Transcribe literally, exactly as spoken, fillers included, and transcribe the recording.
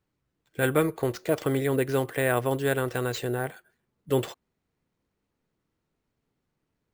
L'album compte quatre millions d'exemplaires vendus à l'international, dont trois